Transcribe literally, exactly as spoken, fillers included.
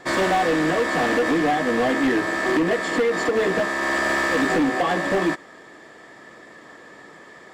Sold out in no time, but we have them right here. Your next chance to win is in five twenty.